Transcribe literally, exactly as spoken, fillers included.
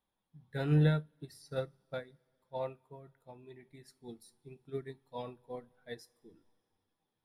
Dunlap is served by Concord Community Schools, including Concord High School.